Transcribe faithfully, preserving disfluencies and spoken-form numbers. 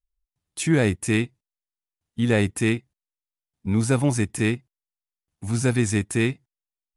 Tu as été. Il a été. Nous avons été. Vous avez été.